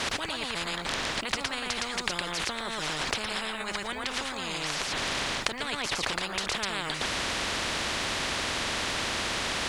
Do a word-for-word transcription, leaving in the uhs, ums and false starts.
One evening, little maid Hilda's father came home with wonderful news. The knights were coming to town.